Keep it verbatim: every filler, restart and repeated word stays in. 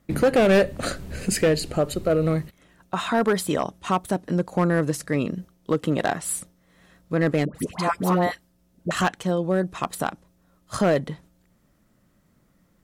You click on it, this guy just pops up out of nowhere. A harbor seal pops up in the corner of the screen, looking at us. Winterband taps on it. The hot kill word pops up. Hood.